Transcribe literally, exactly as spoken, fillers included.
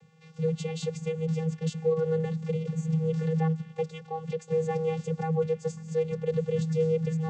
Для учащихся Веденской школы номер три Звенигорода такие комплексные занятия проводятся с целью предупреждения безнаказанности